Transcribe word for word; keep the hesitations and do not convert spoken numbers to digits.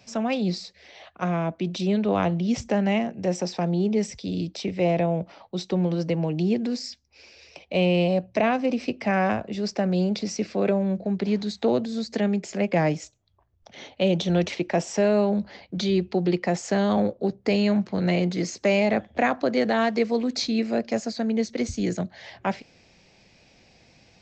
relação a isso, ah, pedindo a lista, né, dessas famílias que tiveram os túmulos demolidos, eh, para verificar justamente se foram cumpridos todos os trâmites legais. Eh, de notificação, de publicação, o tempo, né, de espera, para poder dar a devolutiva que essas famílias precisam. Afi